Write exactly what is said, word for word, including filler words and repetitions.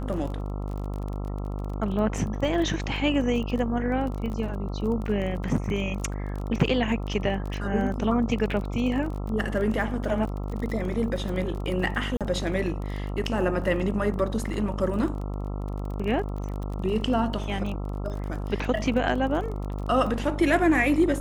طماطم. الله، تصدقي انا شفت حاجه زي كده مره في فيديو على اليوتيوب، آه، بس آه، قلت ايه العك كده، طب انت فطالما انتي جربتيها. لا طب انت عارفه طالما انا بتحبي تعملي البشاميل ان احلى بشاميل يطلع لما تعمليه بميه برضو سلق المكرونه. بجد؟ بيطلع تحفه. يعني تحفه. بتحطي بقى لبن؟ اه بتحطي لبن عادي بس